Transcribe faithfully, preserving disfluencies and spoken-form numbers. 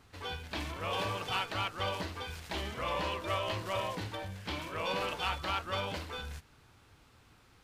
Roll, hot rod, roll. Roll, roll, roll. Roll, hot rod, roll.